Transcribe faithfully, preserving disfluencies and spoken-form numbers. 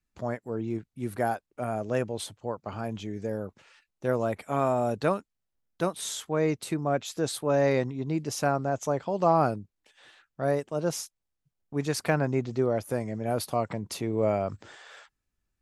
point where you you've got uh, label support behind you, they're they're like, uh, don't don't sway too much this way, and you need to sound that's like, hold on, right? Let us. We just kind of need to do our thing. I mean, I was talking to uh,